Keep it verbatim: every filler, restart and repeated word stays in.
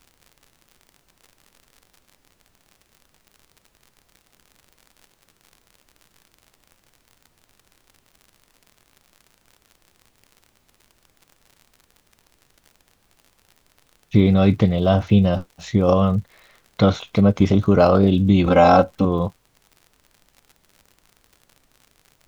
Sí, ¿no? Y tener la afinación, todo el tema que dice el jurado del vibrato.